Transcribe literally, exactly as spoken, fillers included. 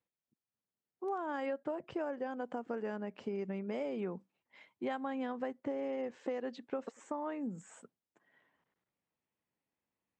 Uai, eu tô aqui olhando, eu estava olhando aqui no e-mail, e amanhã vai ter feira de profissões.